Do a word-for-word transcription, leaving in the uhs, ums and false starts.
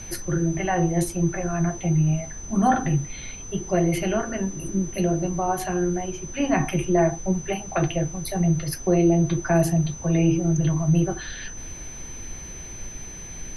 transcurrir de la vida siempre van a tener un orden. ¿Y cuál es el orden? El orden va basado en una disciplina que la cumples en cualquier función, en tu escuela, en tu casa, en tu colegio, donde los amigos.